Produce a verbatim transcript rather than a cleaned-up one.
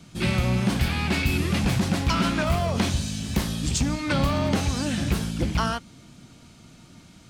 I know that you know that I